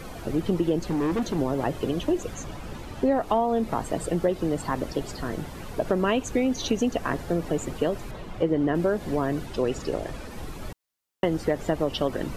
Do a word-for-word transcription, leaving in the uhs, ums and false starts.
that we can begin to move into more life-giving choices. We are all in process, and breaking this habit takes time. But from my experience, choosing to act from a place of guilt is a number one joy stealer. Friends who have several children,